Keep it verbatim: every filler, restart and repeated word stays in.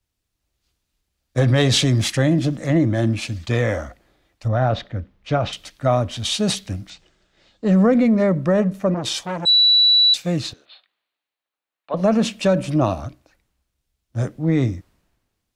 It may seem strange that any men should dare to ask a just God's assistance in wringing their bread from the sweat of faces. But let us judge not that we